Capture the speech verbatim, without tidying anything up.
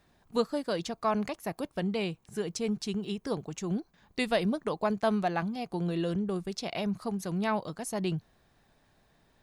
vừa khơi gợi cho con cách giải quyết vấn đề dựa trên chính ý tưởng của chúng. Tuy vậy, mức độ quan tâm và lắng nghe của người lớn đối với trẻ em không giống nhau ở các gia đình.